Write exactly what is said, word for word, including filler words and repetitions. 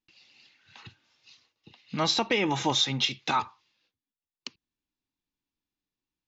Non sapevo fosse in città.